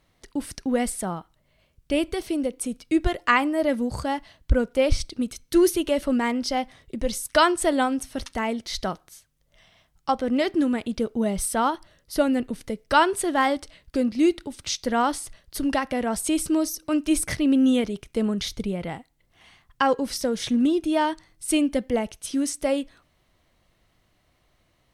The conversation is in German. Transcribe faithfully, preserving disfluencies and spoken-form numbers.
auf die U S A. Dort finden seit über einer Woche Proteste mit Tausenden von Menschen über das ganze Land verteilt statt. Aber nicht nur in den U S A, sondern auf der ganzen Welt gehen Leute auf die Strasse, um gegen Rassismus und Diskriminierung zu demonstrieren. Auch auf Social Media sind der Black Tuesday